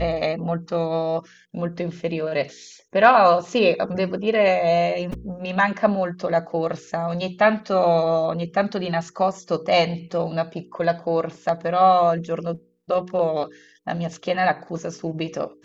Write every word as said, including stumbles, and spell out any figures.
è molto, molto inferiore. Però sì, devo dire, eh, mi manca molto la corsa. Ogni tanto, ogni tanto di nascosto tento una piccola corsa, però il giorno dopo la mia schiena l'accusa subito.